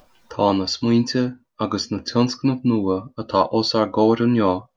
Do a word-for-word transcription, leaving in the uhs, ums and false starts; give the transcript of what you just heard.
Tá na smaointe agus na tionscnamh nua atá os ar gcomhair inniu